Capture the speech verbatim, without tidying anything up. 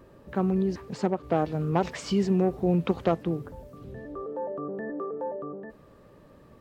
коммунизм сабақтарын, марксизм оқуын тоқтату.